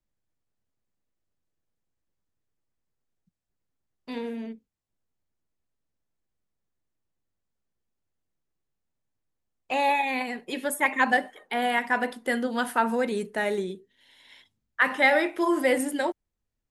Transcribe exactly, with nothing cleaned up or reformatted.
Hum, é, e você acaba, é, acaba que tendo uma favorita ali. A Carrie, por vezes, não.